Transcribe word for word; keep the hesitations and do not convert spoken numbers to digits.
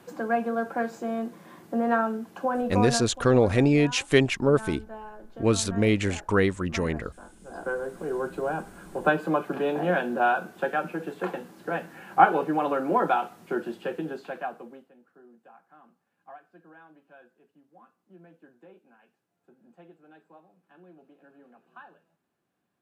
Just a regular person, and then I'm twenty. And this is Colonel Heneage Finch Murphy, was the Major's grave rejoinder. That's very, very cool. You worked your way up. Well, thanks so much for being here, and uh, check out Church's Chicken. It's great. All right, well, if you want to learn more about Church's Chicken, just check out the weekend crew dot com. All right, stick around, because if you want to make your date night to take it to the next level, Emily will be interviewing a pilot